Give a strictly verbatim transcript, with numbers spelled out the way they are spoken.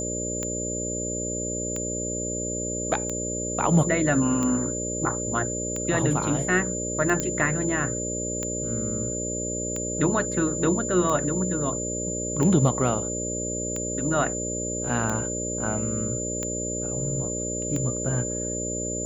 Bảo, bảo mật. Đây là bảo mật. Chưa đừng chính xác. Có năm chữ cái thôi nha. uhm. Đúng một từ, đúng một từ rồi, đúng một từ rồi. Đúng từ mật rồi. Đúng rồi. À, um, bảo mật, cái gì mật ta?